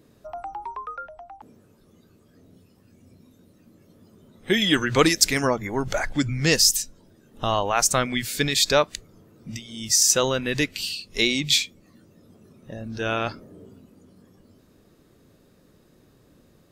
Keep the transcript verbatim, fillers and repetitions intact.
Hey everybody, it's Gameragi. We're back with Myst. Uh, last time we finished up the Selenitic Age, and uh,